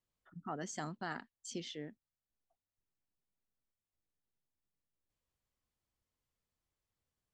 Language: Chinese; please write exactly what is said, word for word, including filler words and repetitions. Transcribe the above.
很好的想法，其实。